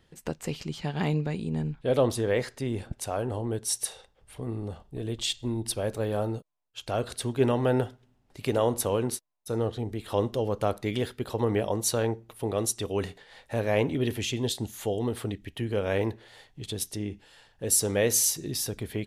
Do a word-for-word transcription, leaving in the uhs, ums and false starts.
jetzt tatsächlich herein bei Ihnen? Ja, da haben Sie recht. Die Zahlen haben jetzt von den letzten zwei, drei Jahren stark zugenommen. Die genauen Zahlen sind noch nicht bekannt, aber tagtäglich bekommen wir Anzeigen von ganz Tirol herein über die verschiedensten Formen von den Betrügereien. Ist das die S M S, ist ein Gefaked